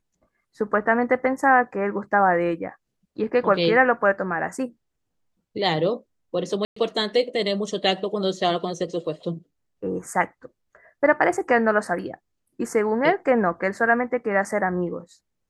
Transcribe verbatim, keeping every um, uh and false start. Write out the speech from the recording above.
Supuestamente pensaba que él gustaba de ella. Y es que Ok, cualquiera lo puede tomar así. claro. Por eso es muy importante tener mucho tacto cuando se habla con el sexo opuesto. Exacto. Pero parece que él no lo sabía. Y según Eh, él, que no, que él solamente quería ser amigos.